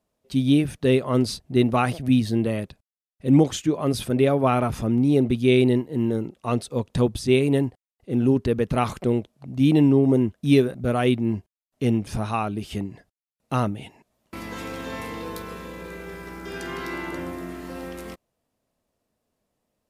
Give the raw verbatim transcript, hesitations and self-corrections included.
Die geeft die ons den Weg wijzen dat. En mocht u ons van der ware familien begegnen en ons ook taub sehnen, in lot der Betrachtung dienen nomen ihr bereiden in verherrlichen. Amen.